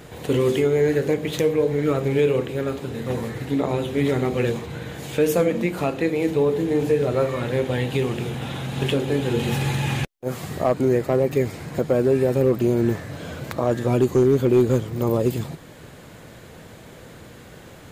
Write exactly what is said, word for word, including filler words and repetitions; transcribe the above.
तो रोटी वगैरह जाता है। पिछले ब्लॉग में भी आदमी ने रोटियाँ लाकर देखा होगा, लेकिन आज भी जाना पड़ेगा। वैसे हम इतनी खाते नहीं है, दो तीन दिन से ज़्यादा खा रहे हैं भाई की रोटियाँ। तो चलते हैं जल्दी से। आपने देखा था कि मैं पैदल गया था रोटियाँ लेने, आज गाड़ी कोई नहीं खड़ी घर ना बाइक है।